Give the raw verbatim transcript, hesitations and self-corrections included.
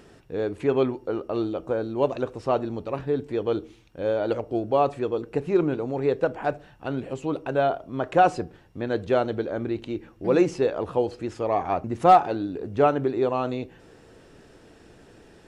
في ظل الوضع الاقتصادي المترهل، في ظل العقوبات، في ظل كثير من الأمور، هي تبحث عن الحصول على مكاسب من الجانب الأمريكي وليس الخوض في صراعات. دفاع الجانب الإيراني